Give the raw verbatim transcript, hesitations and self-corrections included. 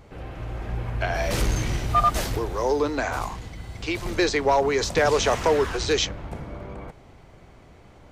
Aye. We're rolling now. Keep them busy while we establish our forward position.